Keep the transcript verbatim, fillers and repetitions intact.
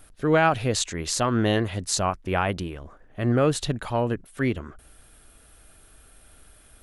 Throughout history, some men had sought the ideal, and most had called it freedom.